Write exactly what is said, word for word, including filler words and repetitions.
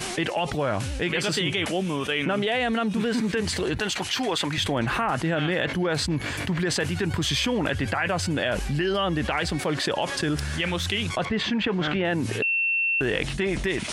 et oprør. Ikke? Altså, det ikke er i rummet. Det er en... Nå, men ja, ja, men du ved sådan, den, stru- den struktur, som historien har, det her ja. med, at du er sådan, du bliver sat i den position, at det er dig, der sådan er lederen, det er dig, som folk ser op til. Ja, måske. Og det synes jeg måske ja. er en... Det, det,